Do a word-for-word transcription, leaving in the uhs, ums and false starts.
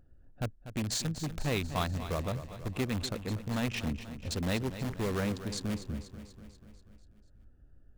had been simply paid by her brother for giving such information as enabled him to arrange this meeting.